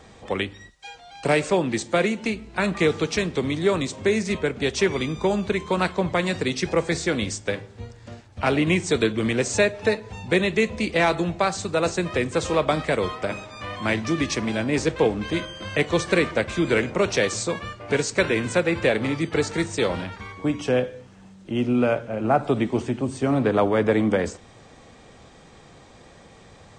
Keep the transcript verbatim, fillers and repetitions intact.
Tra i fondi spariti anche ottocento milioni spesi per piacevoli incontri con accompagnatrici professioniste. All'inizio del duemilasette Benedetti è ad un passo dalla sentenza sulla bancarotta, ma il giudice milanese Ponti è costretto a chiudere il processo per scadenza dei termini di prescrizione. Qui c'è il, l'atto di costituzione della Weather Invest.